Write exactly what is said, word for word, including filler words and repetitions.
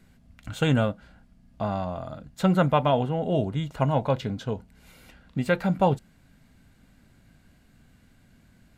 所以呢，啊、呃，称赞爸爸，我说哦，你头脑够清楚，你在看报纸。